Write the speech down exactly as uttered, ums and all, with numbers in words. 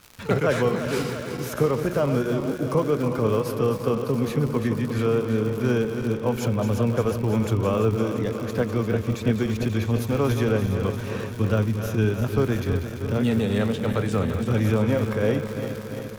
No tak, bo skoro pytam, u kogo ten kolos, to, to, to musimy powiedzieć, że wy, owszem, Amazonka was połączyła, ale wy jakoś tak geograficznie byliście dość mocno rozdzieleni, bo, bo Dawid na Florydzie, tak? Nie, nie, ja mieszkam w Arizonie. W Arizonie, okej. Okay.